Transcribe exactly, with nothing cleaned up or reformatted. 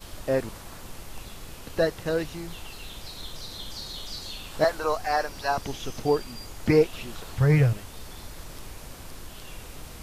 Edward. What that tells you? That little Adam's apple supporting bitch is afraid of it.